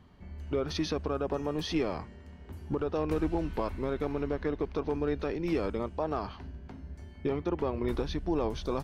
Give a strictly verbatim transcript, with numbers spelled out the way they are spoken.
dari sisa peradaban manusia. Pada tahun dua ribu empat, mereka menembak helikopter pemerintah India dengan panah yang terbang melintasi pulau setelah